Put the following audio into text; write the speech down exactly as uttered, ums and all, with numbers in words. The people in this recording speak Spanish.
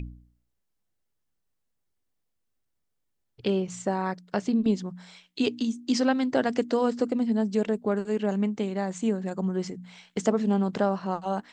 Exacto, así mismo. Y, y, y solamente ahora que todo esto que mencionas yo recuerdo y realmente era así, o sea, como dices, esta persona no trabajaba,